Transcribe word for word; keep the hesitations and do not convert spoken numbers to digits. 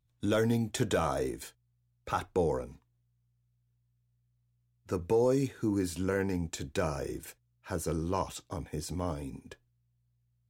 Learning to Dive, Pat Boran. The boy who is learning to dive has a lot on his mind.